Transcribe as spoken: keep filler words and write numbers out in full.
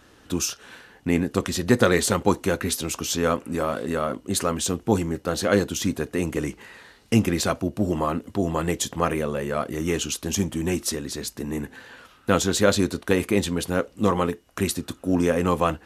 niin toki se detaljeissaan poikkeaa kristinuskossa ja, ja, ja islamissa, mutta pohjimmiltaan se ajatus siitä, että enkeli, enkeli saapuu puhumaan, puhumaan neitsyt Marjalle ja, ja Jeesus sitten syntyy neitseellisesti, niin nämä on sellaisia asioita, jotka ehkä ensimmäisenä normaali kristitty kuulija ei noin vaan